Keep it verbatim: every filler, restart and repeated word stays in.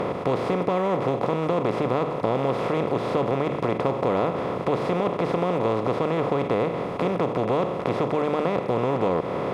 পশ্চিম পাৰৰ ভূখণ্ড বেছিভাগ অমসৃণ উচ্চভূমিত পৃথক কৰা, পশ্চিমত কিছুমান গছ-গছনিৰ সৈতে কিন্তু পূবত কিছু পৰিমাণে অনুৰ্বৰ।